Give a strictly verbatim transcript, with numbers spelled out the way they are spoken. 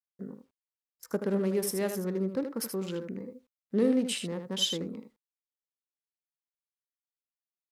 с которым ее связывали не только служебные, но и личные отношения.